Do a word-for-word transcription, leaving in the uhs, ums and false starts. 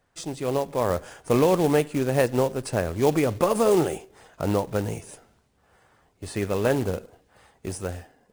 You'll not borrow. The Lord will make you the head, not the tail. You'll be above only and not beneath. You see, the lender is the